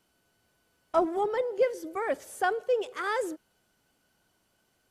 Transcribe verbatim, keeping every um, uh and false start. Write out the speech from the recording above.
A woman gives birth, something as